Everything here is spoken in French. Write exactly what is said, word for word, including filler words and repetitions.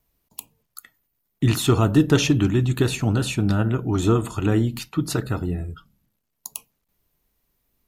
Il sera détaché de l'Éducation nationale aux œuvres laïques toute sa carrière.